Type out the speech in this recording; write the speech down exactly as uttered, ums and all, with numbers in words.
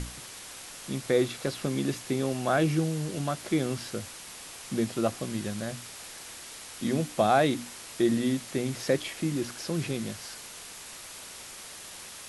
impede que as famílias tenham mais de um, uma criança dentro da família, né? E um pai, ele tem sete filhas que são gêmeas.